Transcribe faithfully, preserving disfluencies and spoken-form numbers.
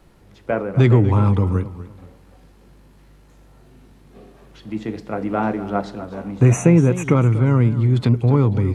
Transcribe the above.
They go wild over it. They say that Stradivari used an oil base